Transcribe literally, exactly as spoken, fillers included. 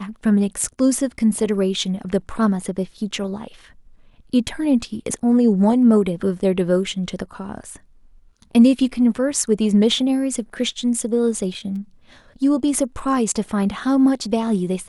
from an exclusive consideration of the promise of a future life. Eternity is only one motive of their devotion to the cause. And if you converse with these missionaries of Christian civilization, you will be surprised to find how much value they